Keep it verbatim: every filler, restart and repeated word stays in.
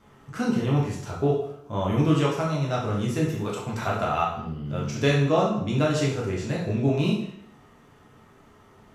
큰 개념은 비슷하고 어, 용도지역 상향이나 그런 인센티브가 조금 다르다. 음. 어, 주된 건 민간 시행사 대신에 공공이